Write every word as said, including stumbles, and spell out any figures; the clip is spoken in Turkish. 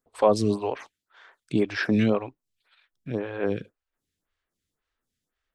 fazla zor diye düşünüyorum. Ee,